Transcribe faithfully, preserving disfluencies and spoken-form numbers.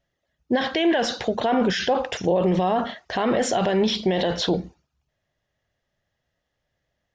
Nachdem das Programm gestoppt worden war, kam es aber nicht mehr dazu.